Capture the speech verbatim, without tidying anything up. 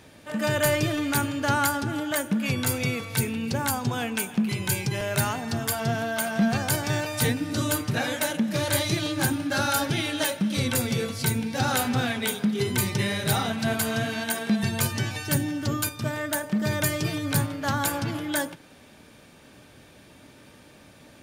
கரையில் நந்தா விளக்கின் உயிர் சிந்தாமணிக்கு நிகரானவர். செந்தூர் கடற்கரையில் நந்தா விளக்கின் உயிர் சிந்தாமணிக்கு நிகரானவர். செந்தூர் கடற்கரையில் நந்தா விளக்கு